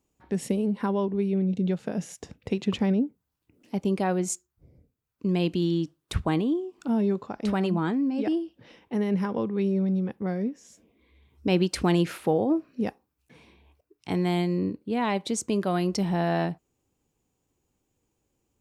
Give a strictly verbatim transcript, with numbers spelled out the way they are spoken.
practicing. How old were you when you did your first teacher training? I think I was maybe twenty. Oh, you were quite young. twenty-one maybe. Yeah. And then how old were you when you met Rose? Maybe twenty-four. Yeah. And then, yeah, I've just been going to her